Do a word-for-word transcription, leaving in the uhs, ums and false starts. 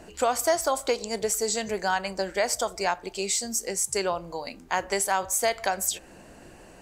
The process of taking a decision regarding the rest of the applications is still ongoing. At this outset, consider